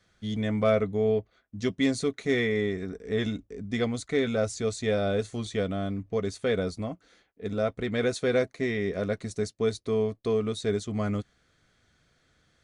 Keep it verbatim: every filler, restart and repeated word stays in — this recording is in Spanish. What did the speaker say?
Sin embargo, yo pienso que el, digamos que las sociedades funcionan por esferas, ¿no? Eh, La primera esfera que, a la que está expuesto todos los seres humanos